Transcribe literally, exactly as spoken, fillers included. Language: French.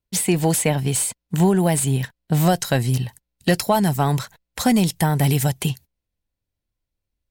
c'est vos services, vos loisirs, votre ville. Le trois novembre, prenez le temps d'aller voter.